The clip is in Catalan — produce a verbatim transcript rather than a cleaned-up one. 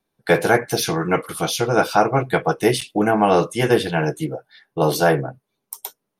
Que tracta sobre una professora de Harvard que pateix una malaltia degenerativa, l'Alzheimer.